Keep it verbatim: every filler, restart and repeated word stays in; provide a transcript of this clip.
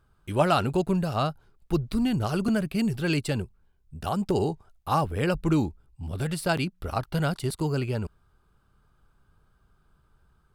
ఇవాళ్ళ అనుకోకుండా పొద్దున్నే నాలుగున్నరకే నిద్రలేచాను, దాంతో ఆ వేళప్పుడు మొదటిసారి ప్రార్థన చేసుకోగలిగాను.